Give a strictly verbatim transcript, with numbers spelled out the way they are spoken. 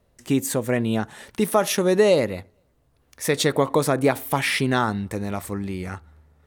schizofrenia. Ti faccio vedere se c'è qualcosa di affascinante nella follia.